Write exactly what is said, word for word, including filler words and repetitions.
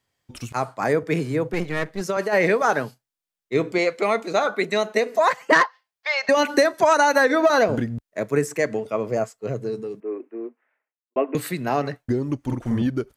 outros... Rapaz, eu perdi, eu perdi um episódio aí, viu, Barão? Eu perdi um episódio, eu perdi uma temporada. Perdi uma temporada aí, viu, Barão? Brigando. É por isso que é bom, acaba ver as coisas do, do, do, do... logo do final, né? Brigando por comida.